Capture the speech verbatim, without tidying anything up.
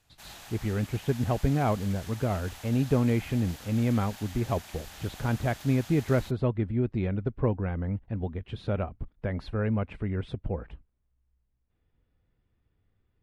If you're interested in helping out in that regard, any donation in any amount would be helpful. Just contact me at the addresses I'll give you at the end of the programming, and we'll get you set up. Thanks very much for your support.